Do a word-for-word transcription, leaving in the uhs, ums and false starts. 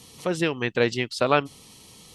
Fazer uma entradinha com salame.